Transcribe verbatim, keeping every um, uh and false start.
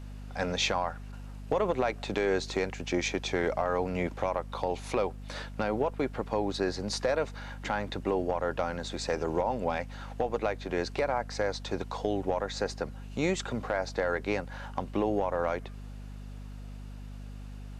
in the shower. What I would like to do is to introduce you to our own new product called Flow. Now what we propose is, instead of trying to blow water down, as we say, the wrong way, what we'd like to do is get access to the cold water system, use compressed air again and blow water out